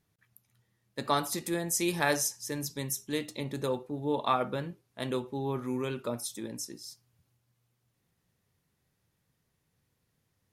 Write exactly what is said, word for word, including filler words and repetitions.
The constituency has since been split into the Opuwo Urban and Opuwo Rural constituencies.